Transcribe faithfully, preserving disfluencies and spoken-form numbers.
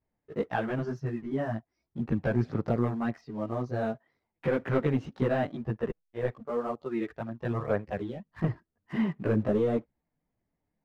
eh, al menos ese día, intentar disfrutarlo al máximo, ¿no? O sea, creo, creo que ni siquiera intentaría ir a comprar un auto directamente, lo rentaría. Rentaría